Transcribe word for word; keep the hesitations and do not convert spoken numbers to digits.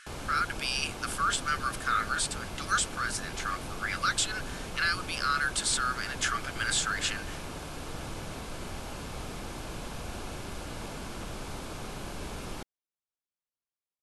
Proud to be the first member of Congress to endorse President Trump for re-election, and I would be honored to serve in a Trump administration.